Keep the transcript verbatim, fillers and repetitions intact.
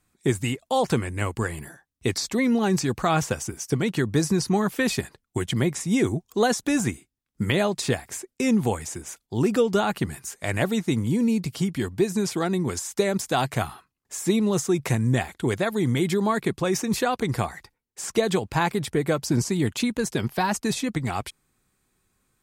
is the ultimate no-brainer. It streamlines your processes to make your business more efficient, which makes you less busy. Mail checks, invoices, legal documents, and everything you need to keep your business running with Stamps dot com. Seamlessly connect with every major marketplace and shopping cart. Schedule package pickups and see your cheapest and fastest shipping options.